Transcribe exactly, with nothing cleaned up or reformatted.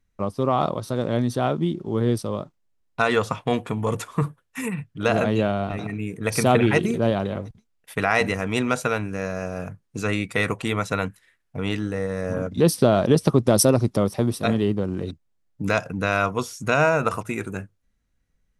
على سرعة واشغل اغاني شعبي وهيصة بقى. ايوه صح، ممكن برضو. لا لا هي ب- يعني لكن في الشعبي العادي، لايق عليه أوي. في العادي هميل مثلا ل... زي كايروكي مثلا، هميل ل... لسه لسه كنت اسألك انت ما بتحبش امير عيد ولا ايه؟ لا ده بص، ده ده خطير ده.